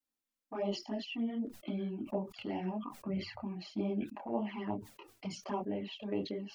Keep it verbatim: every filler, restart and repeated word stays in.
For a station in Eau Claire, Wisconsin, Paul helped establish Regis